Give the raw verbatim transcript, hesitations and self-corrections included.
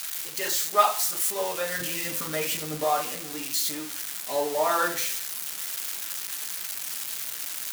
It disrupts the flow of energy and information in the body and leads to a large